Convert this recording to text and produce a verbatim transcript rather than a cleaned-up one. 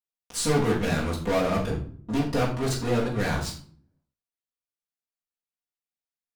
The sobered man was brought up and leaped down briskly on the grass.